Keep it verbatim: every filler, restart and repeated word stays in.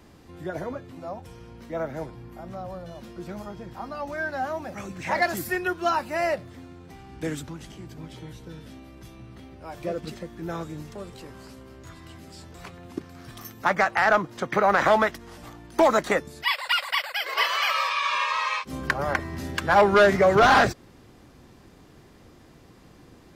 You got a helmet? No. You gotta have a helmet. I'm not wearing a helmet. There's a helmet right there. I'm not wearing a helmet. Bro, you have I got to. a cinder block head. There's a bunch of kids watching our stuff. All right, you gotta protect the noggin. For the kids. For the kids. I got Adam to put on a helmet for the kids. All right, now we're ready to go. Rise.